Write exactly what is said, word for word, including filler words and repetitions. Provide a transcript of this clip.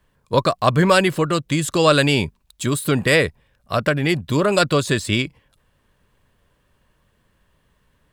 ఒక అభిమాని ఫోటో తీస్కోవాలని చూస్తుంటే అతడిని దూరంగా తోసేసి,